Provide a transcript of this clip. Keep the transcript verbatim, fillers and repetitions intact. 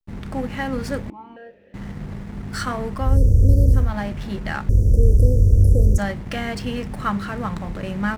กูแค่รู้สึกว่าเขาก็ไม่ได้ทำอะไรผิดอ่ะกูก็ควรจะแก้ที่ความคาดหวังของตัวเองมาก